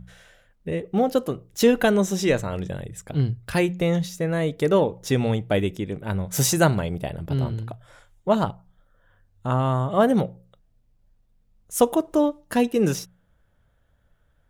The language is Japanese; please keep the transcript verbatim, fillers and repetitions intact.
でもうちょっと中間の寿司屋さんあるじゃないですか、うん、回転してないけど注文いっぱいできるあの寿司三昧みたいなパターンとかは、うん、ああでもそこと回転寿司